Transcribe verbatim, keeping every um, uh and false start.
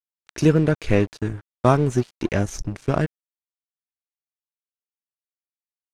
klirrender Kälte wagen sich die Ersten für ein